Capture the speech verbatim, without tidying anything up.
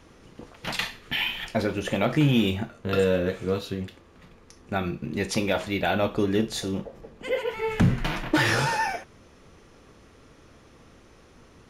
Altså, du skal nok lige... Ja, jeg kan godt se. Nej, jeg tænker, fordi der er nok gået lidt tid.